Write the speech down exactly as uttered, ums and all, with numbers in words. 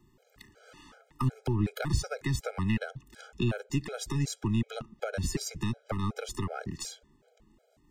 En publicar-se d'aquesta manera, l'article està disponible per a ser citat per altres treballs.